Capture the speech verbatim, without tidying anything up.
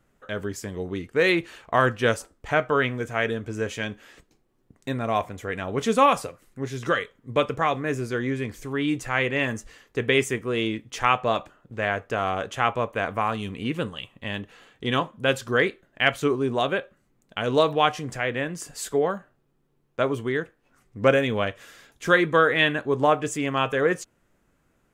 every single week. They are just peppering the tight end position in that offense right now, which is awesome, which is great. But the problem is, is they're using three tight ends to basically chop up that uh, chop up that volume evenly. And, you know, that's great. Absolutely love it. I love watching tight ends score. That was weird. But anyway, Trey Burton, would love to see him out there. It's